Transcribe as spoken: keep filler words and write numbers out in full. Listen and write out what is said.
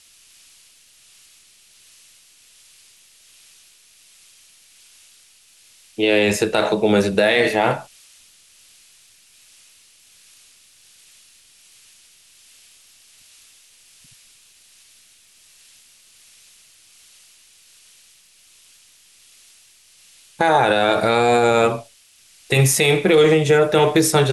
E aí, você tá com algumas ideias já? Cara, ah, tem sempre, hoje em dia tem a opção de